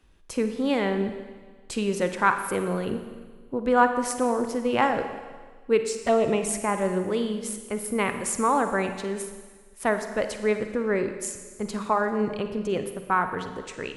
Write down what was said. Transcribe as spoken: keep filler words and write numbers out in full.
To him, to use a trite simile, will be like the snore to the oak, which, though it may scatter the leaves and snap the smaller branches, serves but to rivet the roots and to harden and condense the fibers of the tree.